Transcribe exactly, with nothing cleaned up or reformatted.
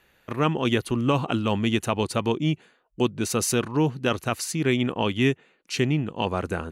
رم آیت الله علامه طباطبایی قدس سره در تفسیر این آیه چنین آوردند: